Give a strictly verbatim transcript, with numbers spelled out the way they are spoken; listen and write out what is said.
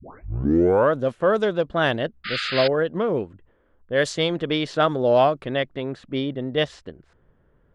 The further the planet, the slower it moved. There seemed to be some law connecting speed and distance.